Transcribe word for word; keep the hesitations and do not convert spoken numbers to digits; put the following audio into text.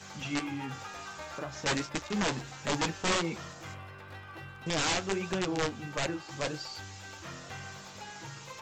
de pra série, esqueci o nome, mas ele foi nomeado e ganhou em vários, vários